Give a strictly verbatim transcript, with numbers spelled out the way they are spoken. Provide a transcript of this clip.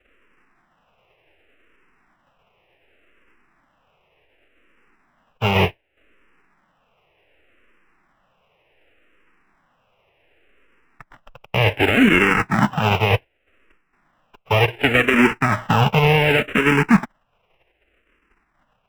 Agora se tiver degustação, também vai dar pra ver muito.